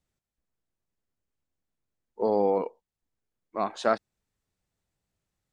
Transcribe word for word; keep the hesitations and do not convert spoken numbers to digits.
O, bueno, ya